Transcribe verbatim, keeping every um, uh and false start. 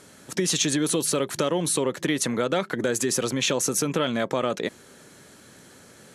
В тысяча девятьсот сорок втором — сорок третьем годах, когда здесь размещался центральный аппарат